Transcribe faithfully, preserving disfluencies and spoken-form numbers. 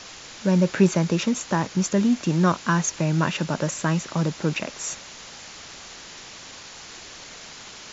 When the presentation started, Mister Lee did not ask very much about the science or the projects.